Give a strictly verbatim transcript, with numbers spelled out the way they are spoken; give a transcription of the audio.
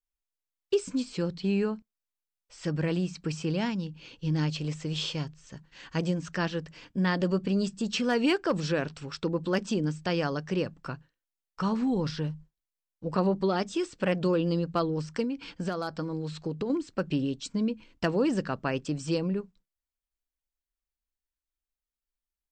и снесет ее». Собрались поселяне и начали совещаться. Один скажет: «Надо бы принести человека в жертву, чтобы плотина стояла крепко». «Кого же?» «У кого платье с продольными полосками, залатанным лоскутом, с поперечными, того и закопайте в землю».